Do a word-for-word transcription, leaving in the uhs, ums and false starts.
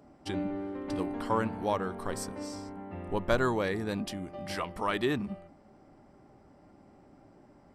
to the current water crisis. What better way than to jump right in?